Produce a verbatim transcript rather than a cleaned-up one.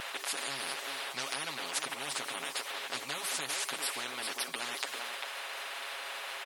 It's air. No animals could walk upon it, and no fish could swim in its black